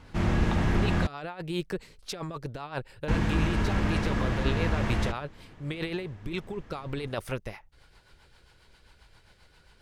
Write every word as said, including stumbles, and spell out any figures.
अपनी कारा गी इक चमकदार, रंगीली झांकी च बदलने दा बिचार मेरे लेई बिल्कुल काबले नफरत ऐ।